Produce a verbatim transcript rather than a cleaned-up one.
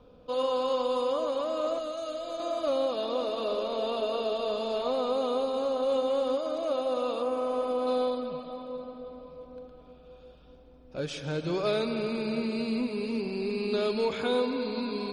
أشهد أن محمد